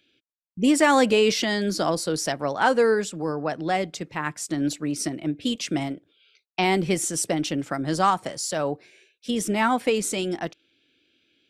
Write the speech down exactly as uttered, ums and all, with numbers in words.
These allegations, also several others, were what led to Paxton's recent impeachment and his suspension from his office. So he's now facing a